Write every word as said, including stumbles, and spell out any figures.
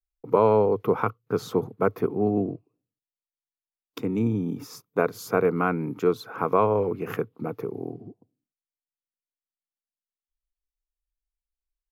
با تو حق صحبت او که نیست در سر من جز هوای خدمت او.